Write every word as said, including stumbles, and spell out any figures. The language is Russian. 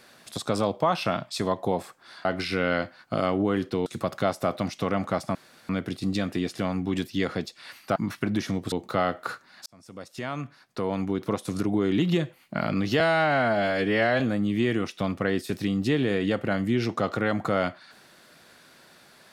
что сказал Паша Сиваков, также Уэльту подкаста о том, что Ремко основной претендент, и если он будет ехать там, в предыдущем выпуске как Сан-Себастьян, то он будет просто в другой лиге. Но я реально не верю, что он проедет все три недели. Я прям вижу, как Ремко